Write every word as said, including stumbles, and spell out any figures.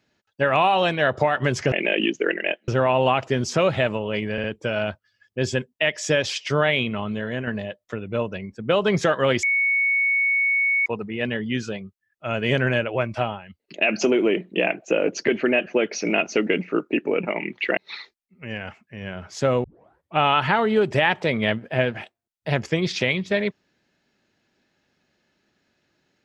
They're all in their apartments and uh, use their internet. They're all locked in so heavily that uh, there's an excess strain on their internet for the buildings. The buildings aren't really able to be in there using uh, the internet at one time. Absolutely. Yeah. It's, uh, it's good for Netflix and not so good for people at home. Trying. Yeah. Yeah. So uh, how are you adapting? Have, have, have things changed any?